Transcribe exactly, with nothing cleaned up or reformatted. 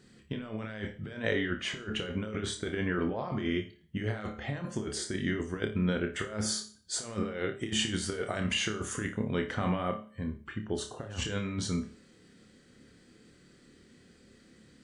You know, when I've been at your church, I've noticed that in your lobby, you have pamphlets that you've written that address some of the issues that I'm sure frequently come up in people's questions. Yeah. And